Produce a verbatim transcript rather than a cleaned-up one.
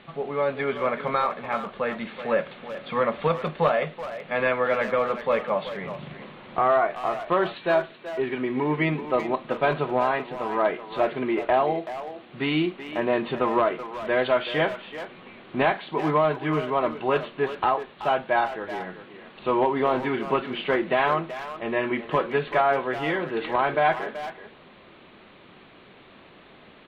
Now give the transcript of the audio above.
what we want to do is we want to come out and have the play be flipped. So we're going to flip the play, and then we're going to go to the play call screen. All right, our first step is going to be moving the defensive line to the right. So that's going to be L, B, and then to the right. There's our shift. Next, what we want to do is we want to blitz this outside backer here. So what we want to do is we blitz him straight down, and then we put this guy over here, this linebacker.